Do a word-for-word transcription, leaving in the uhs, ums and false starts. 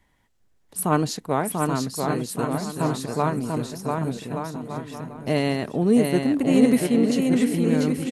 Sarmaşık var. Sarmaşık var. Sarmaşık var mı? Sarmaşık var mı? Ee, onu izledim. Bir de yeni bir film çıkmış. Bilmiyorum.